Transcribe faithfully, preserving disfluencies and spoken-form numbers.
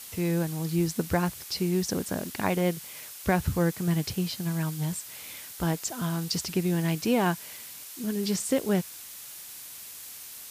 through, and we'll use the breath too. So it's a guided breath work meditation around this. But um, just to give you an idea, you want to just sit with